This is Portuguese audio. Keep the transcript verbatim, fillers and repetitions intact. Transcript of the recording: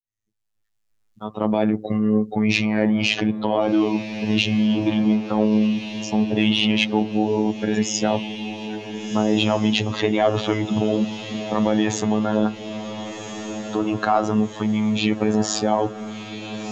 Eu trabalho com, com engenharia em escritório, regime híbrido, então são três dias que eu vou presencial. Mas realmente no feriado foi muito bom. Trabalhei a semana toda em casa, não foi nenhum dia presencial.